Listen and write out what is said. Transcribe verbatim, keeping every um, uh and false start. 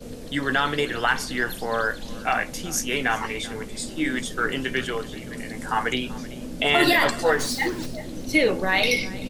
You were nominated last year for a T C A nomination, which is huge for individual achievement in a comedy. And oh, yeah. of course, too, right?